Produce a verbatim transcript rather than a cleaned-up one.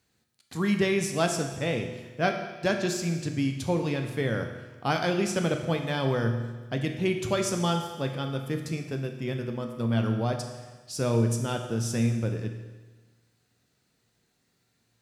Three days less of pay. That that just seemed to be totally unfair. I, at least I'm at a point now where I get paid twice a month, like on the fifteenth and at the end of the month, no matter what. So it's not the same, but it